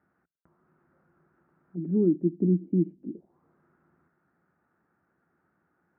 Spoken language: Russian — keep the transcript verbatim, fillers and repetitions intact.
джой ты три сиськи